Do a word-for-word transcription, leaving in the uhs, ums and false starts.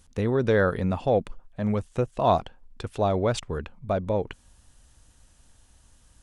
They were there in the hope and with the thought to fly westward by boat.